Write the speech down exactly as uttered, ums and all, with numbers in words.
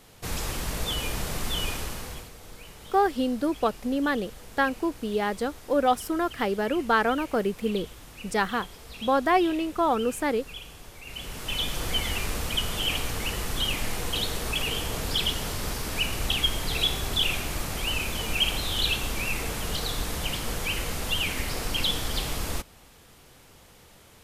କ ହିନ୍ଦୁ ପତ୍ନୀମାନେ ତାଙ୍କୁ ପିଆଜ ଓ ରସୁଣ ଖାଇବାରୁ ବାରଣ କରିଥିଲେ, ଯାହା ବଦାୟୁନିଙ୍କ ଅନୁସାରେ